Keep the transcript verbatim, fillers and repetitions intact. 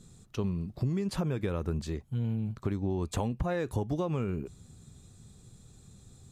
좀 국민 참여계라든지 음. 그리고 정파의 거부감을